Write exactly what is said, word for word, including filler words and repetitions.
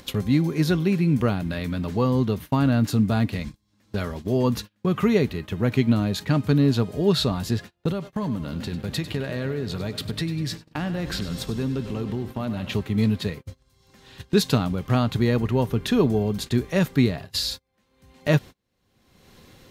Review is a leading brand name in the world of finance and banking. Their awards were created to recognize companies of all sizes that are prominent in particular areas of expertise and excellence within the global financial community. This time we're proud to be able to offer two awards to F B S. F